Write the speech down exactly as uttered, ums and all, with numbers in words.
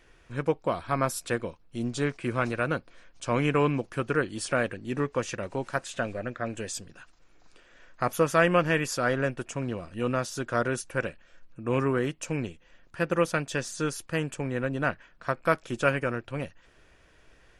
회복과 하마스 제거, 인질 귀환이라는 정의로운 목표들을 이스라엘은 이룰 것이라고 가츠 장관은 강조했습니다. 앞서 사이먼 해리스 아일랜드 총리와 요나스 가르스테레 노르웨이 총리, 페드로 산체스 스페인 총리는 이날 각각 기자회견을 통해